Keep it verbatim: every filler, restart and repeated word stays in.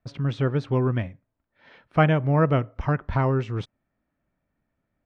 Customer service will remain. Find out more about Park Power's